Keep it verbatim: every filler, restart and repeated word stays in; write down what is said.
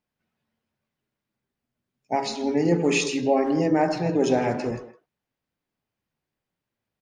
افزونهی پشتیبانی متن دو جهته